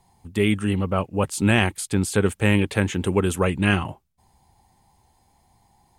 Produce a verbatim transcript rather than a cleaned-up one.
daydream about what's next instead of paying attention to what is right now.